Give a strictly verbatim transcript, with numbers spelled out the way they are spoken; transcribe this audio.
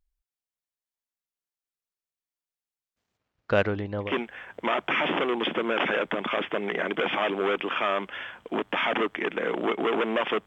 كارولينا و... لكن مع التحسن المستمر حقيقة خاصة يعني بأسعار المواد الخام والتحرك والنفط